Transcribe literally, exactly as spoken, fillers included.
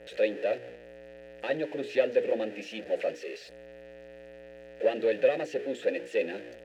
treinta, año crucial del romanticismo francés. Cuando el drama se puso en escena,